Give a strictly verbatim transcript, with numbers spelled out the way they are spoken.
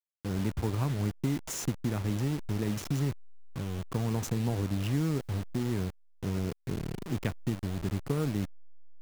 euh, les programmes ont été sécularisés et laïcisés. Euh, quand l'enseignement religieux a été euh, euh, écarté de, de l'école et